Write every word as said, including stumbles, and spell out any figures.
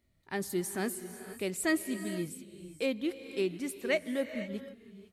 En ce sens, qu'elle sensibilise, éduque et distrait le public.